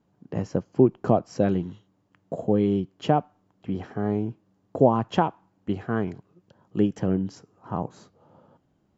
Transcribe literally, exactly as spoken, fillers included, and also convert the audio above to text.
there is a food court selling Kuay Chap behind Kway Chap behind Layton's house